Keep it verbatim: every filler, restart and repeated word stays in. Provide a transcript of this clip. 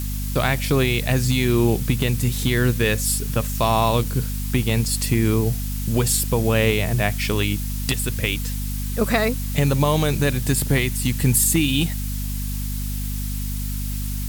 So actually, as you begin to hear this, the fog begins to wisp away and actually dissipate. Okay. And the moment that it dissipates, you can see